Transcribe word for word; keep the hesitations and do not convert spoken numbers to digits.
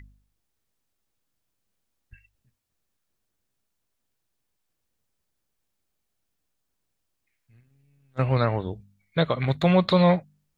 なるほど、なるほど。なんか、元々の